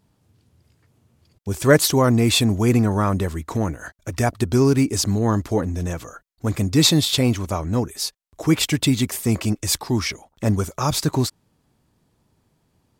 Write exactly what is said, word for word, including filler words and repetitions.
With threats to our nation waiting around every corner, adaptability is more important than ever. When conditions change without notice, quick strategic thinking is crucial. And with obstacles